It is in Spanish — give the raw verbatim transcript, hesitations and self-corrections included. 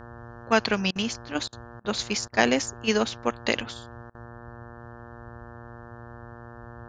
cuatro ministros, dos fiscales y dos porteros.